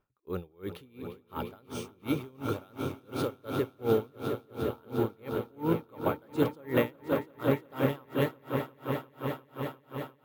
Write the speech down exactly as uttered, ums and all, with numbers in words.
अनवळखी हातान सुरी घेवन घरान भितर सरता तें पळोवन ल्हान भुरगें पळून कपाटाचेर चडलें आनी ताणें आपल्या